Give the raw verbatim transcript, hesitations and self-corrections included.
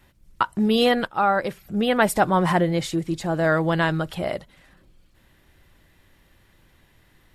me and our, if me and my stepmom had an issue with each other when I'm a kid,